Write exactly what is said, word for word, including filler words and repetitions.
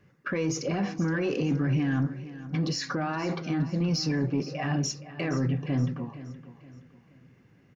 praised F. Murray Abraham, and described Anthony Zerbe as ever dependable.